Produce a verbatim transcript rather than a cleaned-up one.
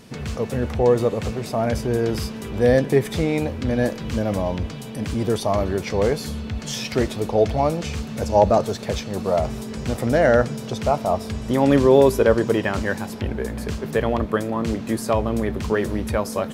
Open your pores up, open up your sinuses. Then fifteen minute minimum in either sauna of your choice. Straight to the cold plunge. That's all about just catching your breath. And then from there, just bathhouse. The only rule is that everybody down here has to be in a bathing suit. If they don't want to bring one, we do sell them. We have a great retail selection.